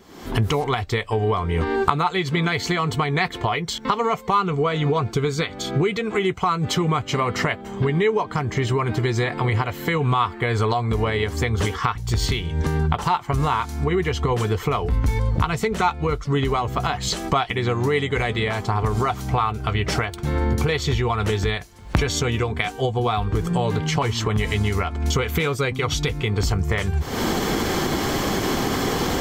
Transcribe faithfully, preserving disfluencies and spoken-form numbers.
and don't let it overwhelm you. And that leads me nicely on to my next point. Have a rough plan of where you want to visit. We didn't really plan too much of our trip. We knew what countries we wanted to visit, and we had a few markers along the way of things we had to see. Apart from that, we were just going with the flow. And I think that worked really well for us, but it is a really good idea to have a rough plan of your trip, the places you want to visit, just so you don't get overwhelmed with all the choice when you're in Europe. So it feels like you're sticking to something.